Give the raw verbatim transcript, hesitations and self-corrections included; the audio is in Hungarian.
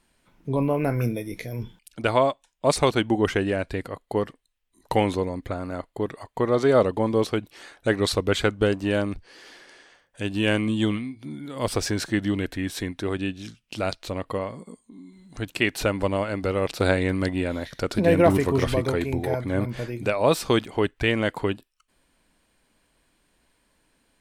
Gondolom nem mindegyiken. De ha azt hallod, hogy bugos egy játék, akkor konzolon pláne, akkor, akkor azért arra gondolsz, hogy legrosszabb esetben egy ilyen egy ilyen un, Assassin's Creed Unity szintű, hogy így látszanak a hogy két szem van az ember arca helyén, meg ilyenek. Tehát, hogy de ilyen durva grafikai bugok, nem? nem De az, hogy, hogy tényleg, hogy